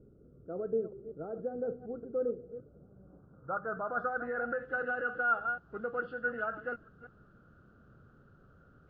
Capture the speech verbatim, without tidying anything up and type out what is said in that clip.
కాబట్టి రాజ్యాంగ స్ఫూర్తితోని doctor Babasaheb BR Ambedkar గారి యొక్క పొందుపరిచినటువంటి ఆర్టికల్